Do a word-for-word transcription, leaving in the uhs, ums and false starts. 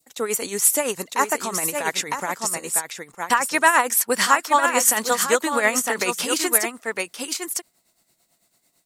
Factories that use safe and ethical manufacturing practices. Pack your bags with high-quality essentials you'll be wearing for vacations to